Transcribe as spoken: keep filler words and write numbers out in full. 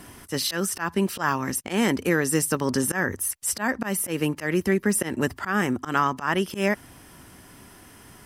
to show-stopping flowers and irresistible desserts. Start by saving thirty-three percent with Prime on all body care.